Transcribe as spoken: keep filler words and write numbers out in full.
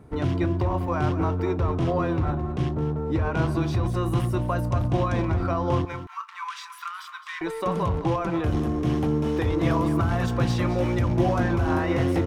Нет кентов и одна ты довольна. Я разучился засыпать спокойно. Холодный пот мне очень страшно пересохло в горле. Ты не узнаешь, почему мне больно, а я тебе